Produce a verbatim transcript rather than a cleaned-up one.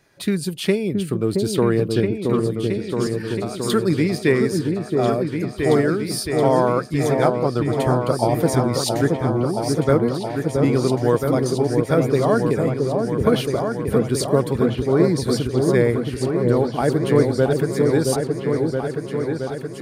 Attitudes have changed from those disorienting. Certainly these days, uh, employers are easing up on the return to office and these strict rules about it, being a little more flexible because they are getting pushback from disgruntled employees who simply say, "No, I've enjoyed the benefits of this."